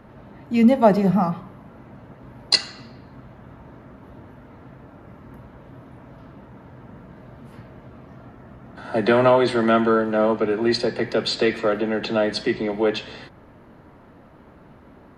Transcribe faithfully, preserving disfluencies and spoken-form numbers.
Unit vào chưa hả? I don't always remember, no, but at least I picked up steak for our dinner tonight. Speaking of which,